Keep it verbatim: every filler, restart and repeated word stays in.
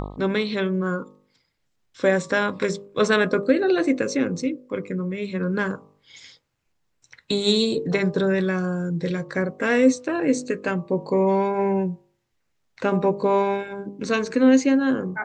No me dijeron nada. Fue hasta, pues, o sea, me tocó ir a la citación, ¿sí? Porque no me dijeron nada. Y dentro de la, de la carta esta, este tampoco, tampoco, o sea, es que no decía nada.